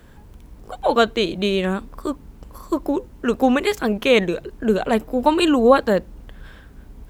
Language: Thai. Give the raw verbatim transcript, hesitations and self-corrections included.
ก็ปกติดีนะคือคือกูหรือกูไม่ได้สังเกตหรือหรืออะไรกูก็ไม่รู้อะแต่